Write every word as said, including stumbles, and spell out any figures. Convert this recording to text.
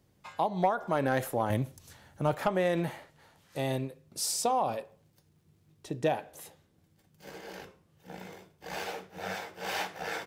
I'll mark my knife line and I'll come in and saw it to depth.